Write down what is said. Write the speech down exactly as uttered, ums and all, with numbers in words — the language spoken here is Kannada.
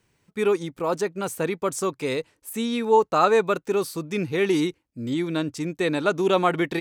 ತಪ್ಪಿರೋ ಈ ಪ್ರಾಜೆಕ್ಟ್ನ ಸರಿಪಡ್ಸೋಕೆ ಸಿ.ಇ.ಒ. ತಾವೇ ಬರ್ತಿರೋ ಸುದ್ದಿನ್ ಹೇಳಿ ನೀವ್ ನನ್ ಚಿಂತೆನೆಲ್ಲ ದೂರ ಮಾಡ್ಬಿಟ್ರಿ.